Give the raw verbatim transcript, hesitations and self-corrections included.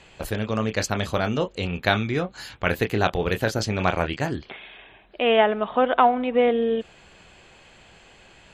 La situación económica está mejorando, en cambio, parece que la pobreza está siendo más radical. Eh, a lo mejor a un nivel